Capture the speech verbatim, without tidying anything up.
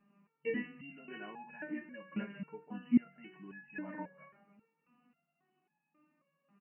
El estilo de la obra es neoclásico con cierta influencia barroca.